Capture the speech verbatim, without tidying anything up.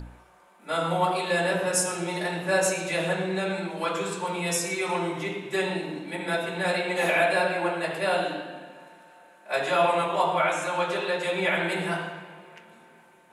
ما هو إلا نفس من أنفاس جهنم وجزء يسير جدا مما في النار من العذاب والنكال، أجارنا الله عز وجل جميعا منها.